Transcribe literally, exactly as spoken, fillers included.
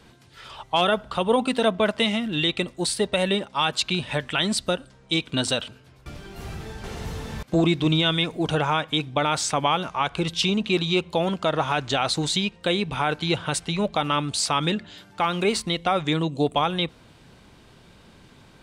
और अब खबरों की तरफ बढ़ते हैं, लेकिन उससे पहले आज की हेडलाइंस पर एक नज़र। पूरी दुनिया में उठ रहा एक बड़ा सवाल, आखिर चीन के लिए कौन कर रहा जासूसी? कई भारतीय हस्तियों का नाम शामिल। कांग्रेस नेता वेणुगोपाल ने